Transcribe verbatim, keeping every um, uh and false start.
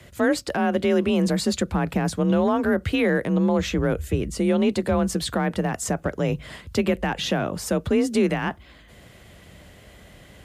First, uh, the Daily Beans, our sister podcast, will no longer appear in the Mueller, She Wrote feed. So you'll need to go and subscribe to that separately to get that show. So please do that.